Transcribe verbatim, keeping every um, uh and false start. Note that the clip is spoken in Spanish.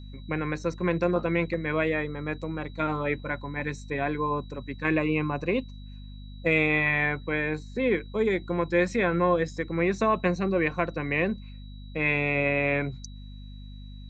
bueno, me estás comentando también que me vaya y me meto a un mercado ahí para comer este, algo tropical ahí en Madrid. Eh, pues sí, oye, como te decía, ¿no? Este, como yo estaba pensando viajar también, eh,